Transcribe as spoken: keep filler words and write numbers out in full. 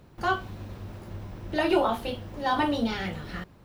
ก็แล้วอยู่ออฟฟิศแล้วมันมีงานเหรอคะ